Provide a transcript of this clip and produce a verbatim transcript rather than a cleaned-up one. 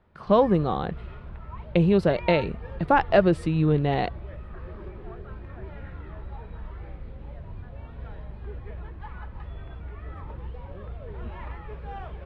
clothing on. And he was like, hey, if I ever see you in that,